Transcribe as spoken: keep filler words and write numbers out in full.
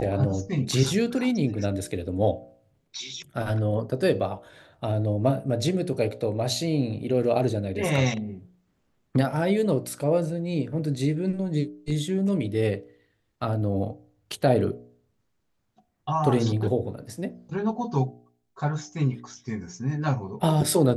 で、あの、自重トレーニングなんですけれども、あの、例えば、あの、ま、まあ、ジムとか行くとマシーンいろいろあるじゃないですか。ええいや、ああいうのを使わずに、本当自分の自自重のみで、あの、鍛えるトああ、レーニング方法なんですね。それのことをカルステニックスっていうんですね。なるほど。ああ、そうなん